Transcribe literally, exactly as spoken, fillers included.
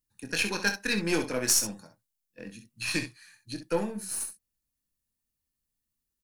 que até chegou até a tremer o travessão, cara. É, de, de, de tão